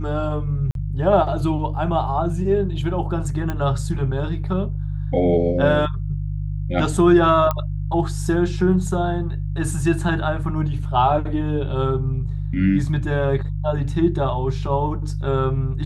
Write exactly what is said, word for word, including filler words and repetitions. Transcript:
Ähm, ja, also einmal Asien. Ich würde auch ganz gerne nach Südamerika. Oh, Ähm, ja. Das soll ja auch sehr schön sein. Es ist jetzt halt einfach nur die Frage, ähm, wie es Hm. mit der Kriminalität da ausschaut. Ähm,